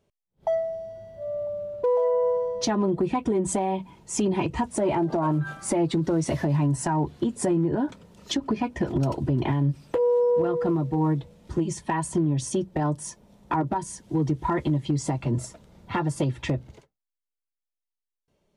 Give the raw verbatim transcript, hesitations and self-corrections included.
Chào mừng quý khách lên xe, xin hãy thắt dây an toàn, xe chúng tôi sẽ khởi hành sau ít giây nữa. Chúc quý khách thượng ngộ bình an. Welcome aboard, please fasten your seat belts. Our bus will depart in a few seconds. Have a safe trip.